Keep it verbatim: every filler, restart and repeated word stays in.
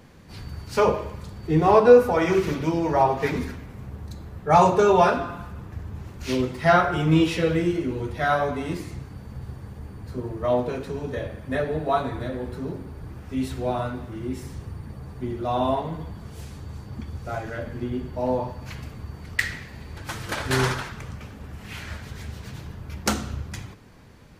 So, in order for you to do routing, router one will tell initially it will tell this to router two that network one and network two, this one is belong directly or